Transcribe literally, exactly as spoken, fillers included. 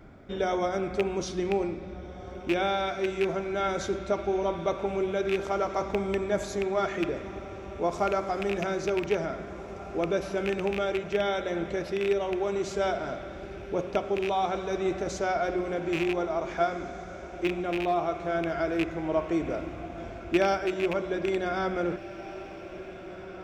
إلا وأنتم مسلمون. يا أيها الناس اتقوا ربكم الذي خلقكم من نفس واحدة وخلق منها زوجها وبث منهما رجالا كثيرا ونساء واتقوا الله الذي تساءلون به والأرحام إن الله كان عليكم رقيبا. يا أيها الذين آمنوا